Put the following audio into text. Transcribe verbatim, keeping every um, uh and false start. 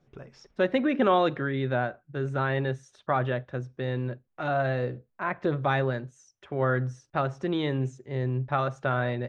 place. So I think we can all agree that the Zionist project has been an act of violence towards Palestinians in Palestine